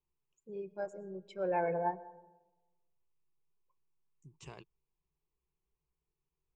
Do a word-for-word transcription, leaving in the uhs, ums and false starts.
Sí, fue hace mucho, la verdad. Chale.